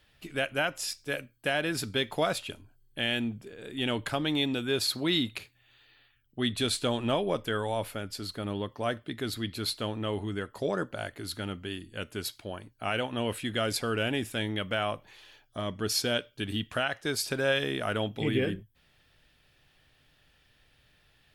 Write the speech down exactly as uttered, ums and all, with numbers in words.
That that's that that is a big question. And, uh, you know, coming into this week, we just don't know what their offense is going to look like because we just don't know who their quarterback is going to be at this point. I don't know if you guys heard anything about uh, Brissett. Did he practice today? I don't believe he did. He,